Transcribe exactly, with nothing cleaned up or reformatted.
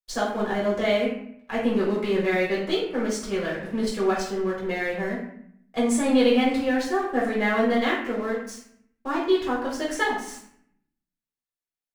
Sup one idle day, I think it would be a very good thing for Miss Taylor if Mister Weston were to marry her, and saying it again to yourself every now and then afterwards, why do you talk of success?